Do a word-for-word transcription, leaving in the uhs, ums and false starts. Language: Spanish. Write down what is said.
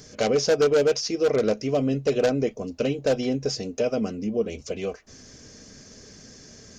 La cabeza debe haber sido relativamente grande con treinta dientes en cada mandíbula inferior.